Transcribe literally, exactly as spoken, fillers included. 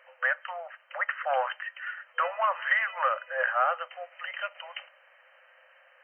Vento muito forte. Então uma vírgula errada complica tudo.